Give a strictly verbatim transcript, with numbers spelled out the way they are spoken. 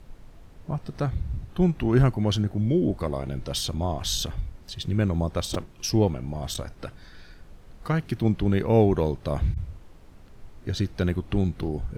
Tätä tuntuu ihan kuin mä olisin niin kuin muukalainen tässä maassa. Siis nimenomaan tässä Suomen maassa, että kaikki tuntuu niin oudolta ja sitten niin kuin tuntuu,